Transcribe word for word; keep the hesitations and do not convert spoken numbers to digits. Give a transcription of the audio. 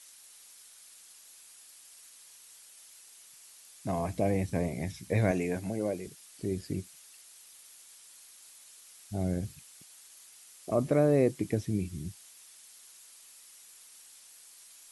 No, está bien, está bien, es, es válido, es muy válido. Sí, sí. A ver, otra de ética, sí mismo.